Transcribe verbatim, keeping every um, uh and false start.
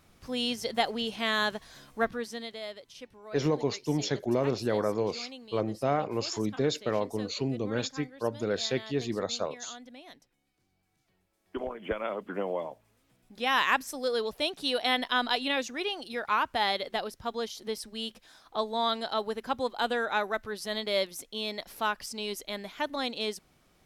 És el costum secular dels llauradors, plantar els fruiters per al consum domèstic prop de les séquies i braçals. Good morning, Jenna. I hope you're doing well. Yeah, absolutely. Well, thank you. And, um, you know, I was reading your op-ed that was published this week along uh, with a couple of other uh, representatives in Fox News, and the headline is,